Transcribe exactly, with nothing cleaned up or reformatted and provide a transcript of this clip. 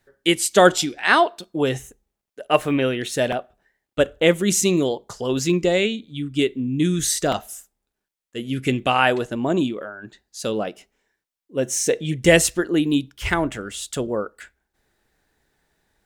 it starts you out with a familiar setup, but every single closing day, you get new stuff that you can buy with the money you earned. So like, let's say you desperately need counters to work.